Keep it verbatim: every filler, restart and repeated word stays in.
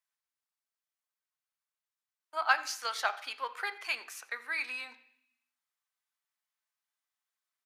Well, I'm still shocked people print things. I really